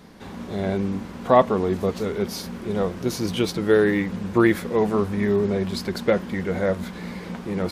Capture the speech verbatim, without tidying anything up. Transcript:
and properly, but it's, you know, this is just a very brief overview, and they just expect you to have, you know,